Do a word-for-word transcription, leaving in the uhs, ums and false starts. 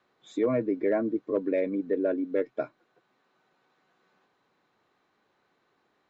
soluzione dei grandi problemi della libertà.